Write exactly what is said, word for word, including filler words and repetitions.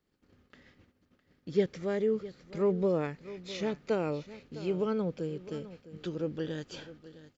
Я творю, труба, шатал, ебанутая ты, дура блядь.